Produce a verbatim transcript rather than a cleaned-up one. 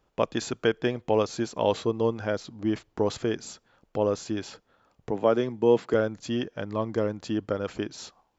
Participating policies are also known as with-profits policies, providing both guaranteed and non-guaranteed benefits.